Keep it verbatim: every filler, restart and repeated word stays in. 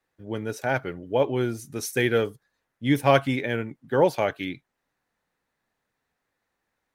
when this happened? What was the state of youth hockey and girls hockey?